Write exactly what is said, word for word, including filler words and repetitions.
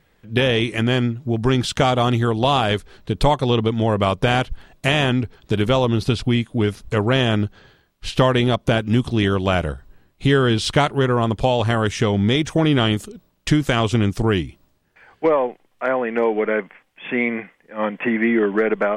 day, and then we'll bring Scott on here live to talk a little bit more about that and the developments this week with Iran starting up that nuclear ladder. Here is Scott Ritter on the Paul Harris Show, May twenty-ninth, two thousand three. Well, I only know what I've seen on T V or read about